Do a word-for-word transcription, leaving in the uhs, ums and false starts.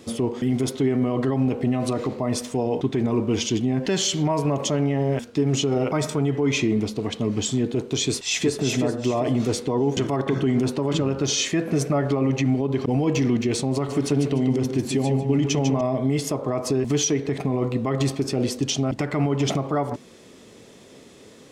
Inwestujemy ogromne pieniądze jako państwo tutaj na Lubelszczyźnie. Też ma znaczenie w tym, że państwo nie boi się inwestować na Lubelszczyźnie. To też jest świetny jest znak świetny. dla inwestorów, że warto tu inwestować, ale też świetny znak dla ludzi młodych, bo młodzi ludzie są zachwyceni tą inwestycją, bo liczą na miejsca pracy wyższej technologii, bardziej specjalistyczne i taka młodzież naprawdę